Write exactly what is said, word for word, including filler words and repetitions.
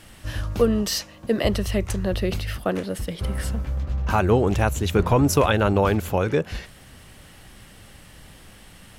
Und im Endeffekt sind natürlich die Freunde das Wichtigste. Hallo und herzlich willkommen zu einer neuen Folge.